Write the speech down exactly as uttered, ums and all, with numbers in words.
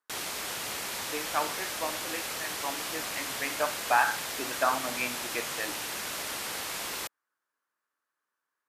They shouted consolation and promises and went off back to the town again to get help.